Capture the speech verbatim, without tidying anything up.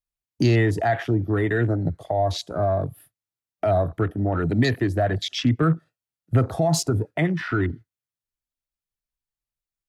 is actually greater than the cost of, of brick and mortar. The myth is that it's cheaper. The cost of entry